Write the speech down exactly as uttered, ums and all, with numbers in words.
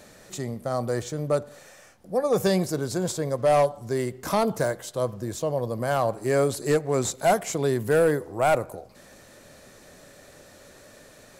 Foundation, but one of the things that is interesting about the context of the Sermon on the Mount is it was actually very radical.